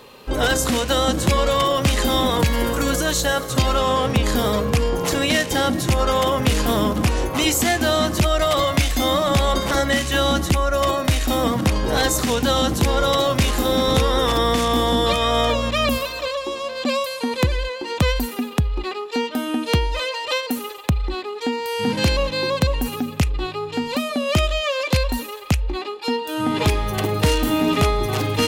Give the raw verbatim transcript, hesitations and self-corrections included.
از خدا تو رو میخوام، روز و شب تو رو میخوام، توی تب تو رو میخوام، بی صدا تو رو میخوام، همه جا تو رو میخوام، از خدا تو رو میخوام.